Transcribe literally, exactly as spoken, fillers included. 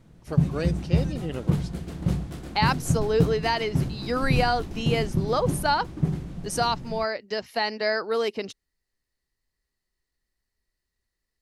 From Grand Canyon University. Absolutely. That is Uriel Diaz-Losa, the sophomore defender, really contributing